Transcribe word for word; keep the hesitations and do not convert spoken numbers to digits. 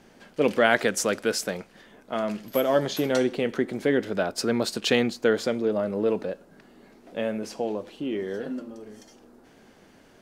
little brackets like this thing. Um, but our machine already came pre-configured for that, so they must have changed their assembly line a little bit. And this hole up here. And the motor.